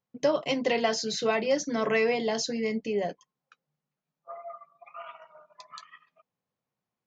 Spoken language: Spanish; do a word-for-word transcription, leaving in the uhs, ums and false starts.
Entre las usuarias no revela su identidad.